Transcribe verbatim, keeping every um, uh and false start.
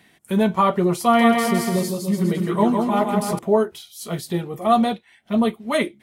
And then popular science, this is, you can make your own clock and support. I stand with Ahmed. And I'm like, wait,